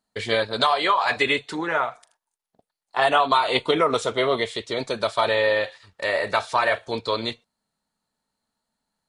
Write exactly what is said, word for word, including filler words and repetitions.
Cioè, no, io addirittura. Eh no, ma e quello lo sapevo che effettivamente è da fare, è da fare appunto ogni